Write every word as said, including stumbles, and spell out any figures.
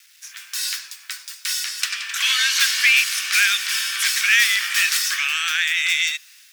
Cause it beats them to claim his pride.